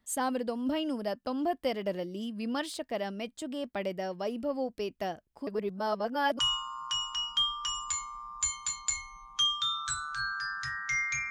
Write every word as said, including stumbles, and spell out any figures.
ಸಾವಿರದ ಒಂಬೈನೂರ ತೊಂಬತ್ತೆರಡರಲ್ಲಿ ವಿಮರ್ಶಕರ ಮೆಚ್ಚುಗೆ ಪಡೆದ ವೈಭವೋಪೇತ ಖುರ್ದಾಬಾದ್